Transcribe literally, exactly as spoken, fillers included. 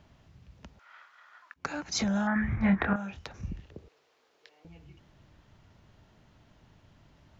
Как дела, Эдуард?